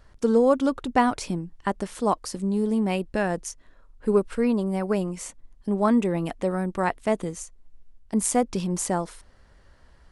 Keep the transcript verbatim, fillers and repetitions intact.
The Lord looked about him at the flocks of newly made birds, who were preening their wings and wondering at their own bright feathers, and said to himself,